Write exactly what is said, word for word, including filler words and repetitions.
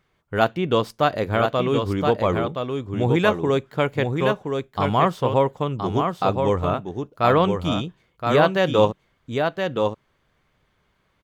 ৰাতি দহটা এঘাৰটালৈ ঘূৰিব পাৰোঁ, মহিলা সুৰক্ষাৰ ক্ষেত্ৰত আমাৰ চহৰখন বহুত আগবঢ়া, কাৰণ কি ইয়াতে দহ ইয়াতে দহ